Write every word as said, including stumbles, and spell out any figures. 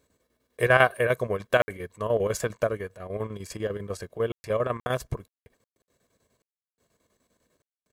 era, era como el target, ¿no? O es el target aún y sigue habiendo secuelas y ahora más porque